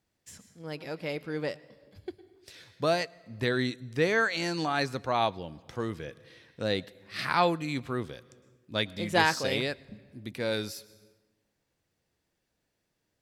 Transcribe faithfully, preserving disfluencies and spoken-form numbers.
I'm like, okay, prove it. But there, therein lies the problem. Prove it. Like, how do you prove it? Like, do you exactly. just say it? Because